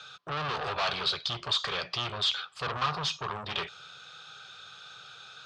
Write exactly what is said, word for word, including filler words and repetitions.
uno o varios equipos creativos formados por un director